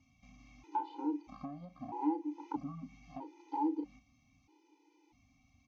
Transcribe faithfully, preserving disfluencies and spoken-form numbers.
عشر دقائق عاد تقدم العادة.